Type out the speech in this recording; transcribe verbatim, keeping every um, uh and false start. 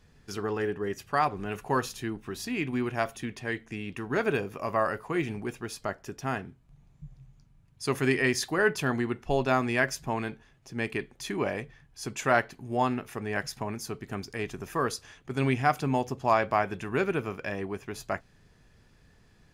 is a related rates problem. And of course, to proceed, we would have to take the derivative of our equation with respect to time. So for the a squared term, we would pull down the exponent to make it two a, subtract one from the exponent, so it becomes a to the first, but then we have to multiply by the derivative of a with respect